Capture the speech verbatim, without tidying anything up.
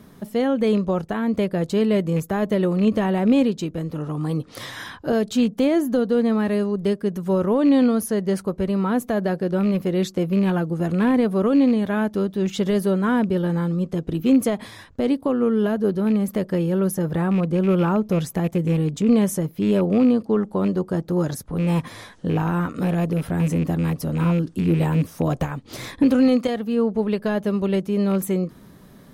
fel de importante ca cele din Statele Unite ale Americii pentru români. Citez, Dodone mai rău decât Voronin, o să descoperim asta dacă, Doamne ferește, vine la guvernare. Voronin era totuși rezonabil în anumite privințe. Pericolul la Dodon este că el o să vrea modelul altor state din regiune să fie unicul conducător, spune la Radio France Internațional Iulian Fota. Într-un interviu publicat în buletinul